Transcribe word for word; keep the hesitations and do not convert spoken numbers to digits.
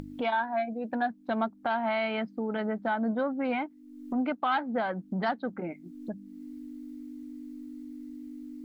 क्या है जो इतना चमकता है, या सूरज या चांद जो भी है, उनके पास जा जा चुके हैं।